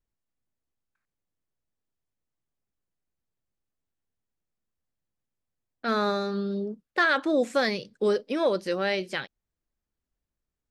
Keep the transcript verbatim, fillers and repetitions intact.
嗯，大部分我因为我只会讲